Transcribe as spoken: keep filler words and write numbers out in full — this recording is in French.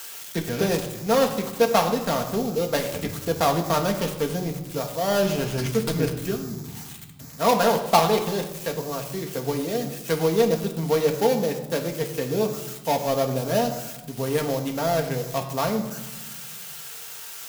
Non, je t'écoutais parler tantôt, là. Ben, je t'écoutais parler pendant que je faisais mes petites affaires. Je, je, je te questionne. Non, ben non, tu parlais, Chris, je t'ai branché, je te voyais. Je te voyais, mais toi, tu ne me voyais pas, mais tu savais que j'étais là, fort probablement. Tu voyais mon image offline.